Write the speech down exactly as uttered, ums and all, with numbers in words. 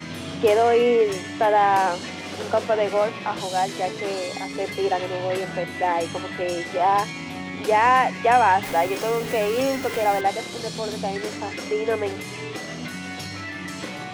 Quiero ir para un campo de golf a jugar, ya que hace pila que no voy a empezar y como que ya, ya, ya basta. Yo tengo que ir porque la verdad que es un deporte que a mí me fascina, me